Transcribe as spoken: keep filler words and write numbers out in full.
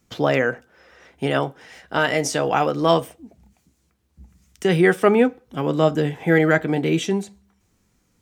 player, you know? Uh, and so I would love to hear from you. I would love to hear any recommendations.